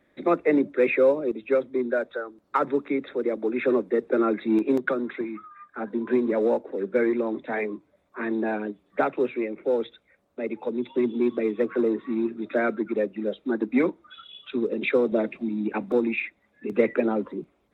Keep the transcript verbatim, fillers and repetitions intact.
It's not any pressure. It's just been that um, advocates for the abolition of death penalty in country have been doing their work for a very long time. And uh, that was reinforced by the commitment made by His Excellency, retired Brigadier Julius Maada Bio, to ensure that we abolish the death penalty.